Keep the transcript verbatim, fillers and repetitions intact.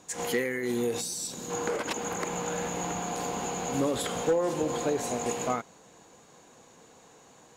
scariest, most horrible place I could find.